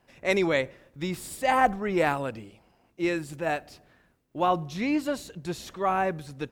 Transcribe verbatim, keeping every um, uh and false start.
Anyway, the sad reality is that while Jesus describes the